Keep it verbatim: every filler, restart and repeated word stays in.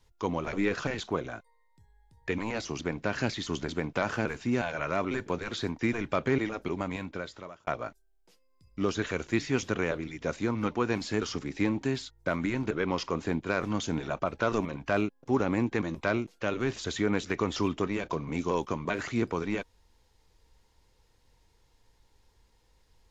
Como la vieja escuela. Tenía sus ventajas y sus desventajas. Parecía agradable poder sentir el papel y la pluma mientras trabajaba. Los ejercicios de rehabilitación no pueden ser suficientes, también debemos concentrarnos en el apartado mental, puramente mental. Tal vez sesiones de consultoría conmigo o con Valgie podría...